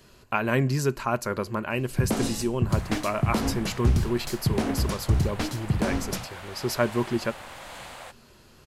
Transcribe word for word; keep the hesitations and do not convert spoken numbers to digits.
Allein diese Tatsache, dass man eine feste Vision hat, die bei achtzehn Stunden durchgezogen ist, sowas wird, glaube ich, nie wieder existieren. Es ist halt wirklich